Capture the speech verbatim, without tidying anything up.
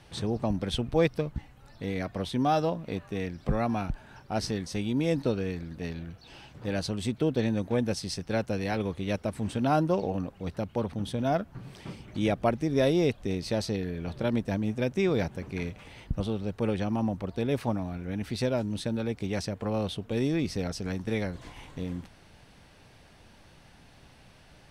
Se busca un presupuesto eh, aproximado, este, el programa hace el seguimiento del, del, de la solicitud, teniendo en cuenta si se trata de algo que ya está funcionando o, o está por funcionar, y a partir de ahí este, se hacen los trámites administrativos y hasta que nosotros después lo llamamos por teléfono al beneficiario anunciándole que ya se ha aprobado su pedido y se hace la entrega en